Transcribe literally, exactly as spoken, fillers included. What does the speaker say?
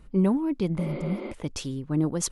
Nor did they drink the tea when it was